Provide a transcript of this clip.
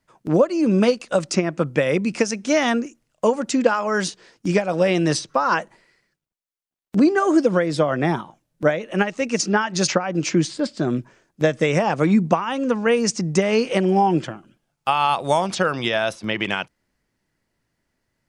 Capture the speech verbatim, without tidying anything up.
What do you make of Tampa Bay? Because, again, over two dollars, you got to lay in this spot. We know who the Rays are now, right? And I think it's not just tried and true system that they have. Are you buying the Rays today and long term? Uh, long term, yes. Maybe not.